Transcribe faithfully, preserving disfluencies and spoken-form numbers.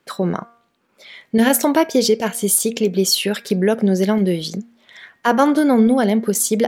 trauma. Ne restons pas piégés par ces cycles et blessures qui bloquent nos élans de vie. Abandonnons-nous à l'impossible